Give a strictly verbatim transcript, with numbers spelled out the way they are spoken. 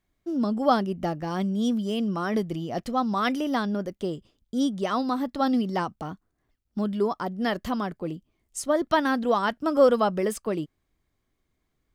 ನಿಮ್ಗ್ ಮಗುವಾಗಿದ್ದಾಗ ನೀವ್ ಏನ್ ಮಾಡುದ್ರಿ ಅಥ್ವಾ ಮಾಡ್ಲಿಲ್ಲ ಅನ್ನೋದಕ್ಕೆ ಈಗ್ ಯಾವ್ ಮಹತ್ತ್ವನೂ ಇಲ್ಲ ಅಪ್ಪ. ಮೊದ್ಲು ಅದ್ನರ್ಥ ಮಾಡ್ಕೊಳಿ, ಸ್ವಲ್ಪನಾದ್ರೂ ಆತ್ಮಗೌರವ ಬೆಳೆಸ್ಕೊಳಿ.